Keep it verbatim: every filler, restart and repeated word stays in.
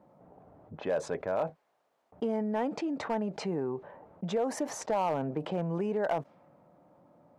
Jessica. In nineteen twenty-two, Joseph Stalin became leader of